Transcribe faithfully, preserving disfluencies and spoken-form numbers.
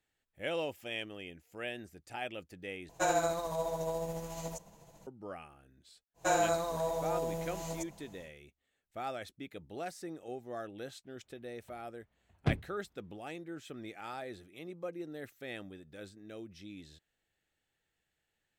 Hello, family and friends. The title of today's bronze. Father, we come to you today. Father, I speak a blessing over our listeners today, Father. I curse the blinders from the eyes of anybody in their family that doesn't know Jesus.